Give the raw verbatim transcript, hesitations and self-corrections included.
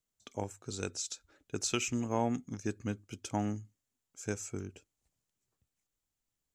aufgesetzt, der Zwischenraum wird mit Beton verfüllt.